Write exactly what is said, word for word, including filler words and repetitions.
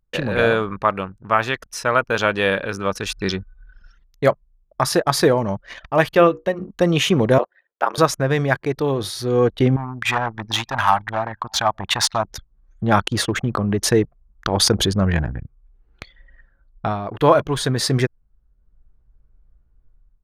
Uh, pardon, váže k celé té řadě S dvacet čtyři. Jo, asi, asi jo, no. Ale chtěl ten, ten nižší model, tam zas nevím, jak je to s tím, že vydrží ten hardware jako třeba pět šest let v nějaký slušný kondici, toho jsem přiznám, že nevím. A u toho Apple si myslím, že